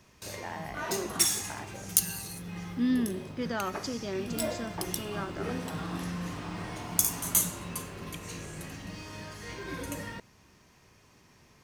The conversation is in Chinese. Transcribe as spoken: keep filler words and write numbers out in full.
来为自己发声。嗯，对的，这一点真的是很重要的。